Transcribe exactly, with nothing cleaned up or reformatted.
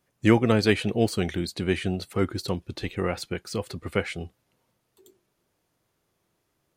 The organisation also includes divisions focused on particular aspects of the profession.